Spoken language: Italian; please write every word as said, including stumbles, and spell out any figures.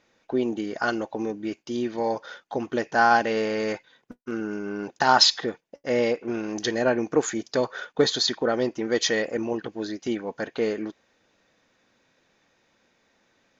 quindi hanno come obiettivo completare mh, task e mh, generare un profitto. Questo sicuramente invece è molto positivo perché l'utente